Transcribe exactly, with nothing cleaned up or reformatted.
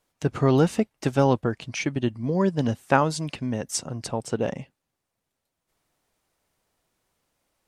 The prolific developer contributed more than a thousand commits until today.